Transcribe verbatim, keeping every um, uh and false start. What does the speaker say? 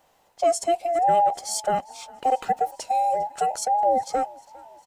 Just taking a moment to stretch, get a cup of tea, drink some water.